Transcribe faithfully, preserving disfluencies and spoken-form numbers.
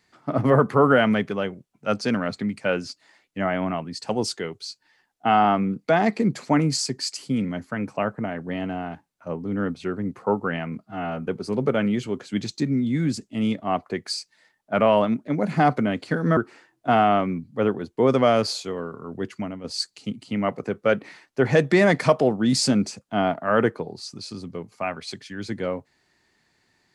of our program might be like, that's interesting because, you know, I own all these telescopes. Um, back in twenty sixteen, my friend Clark and I ran a, a lunar observing program uh, that was a little bit unusual because we just didn't use any optics at all. And, and what happened, I can't remember um, whether it was both of us or, or which one of us came, came up with it, but there had been a couple recent uh, articles. This is about five or six years ago,